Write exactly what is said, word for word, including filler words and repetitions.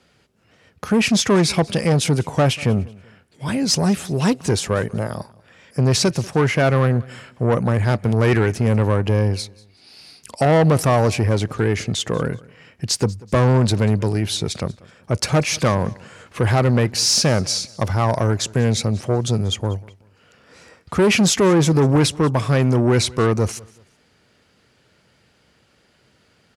Creation stories help to answer the question, why is life like this right now? And they set the foreshadowing of what might happen later at the end of our days. All mythology has a creation story. It's the bones of any belief system, a touchstone for how to make sense of how our experience unfolds in this world. Creation stories are the whisper behind the whisper, the th-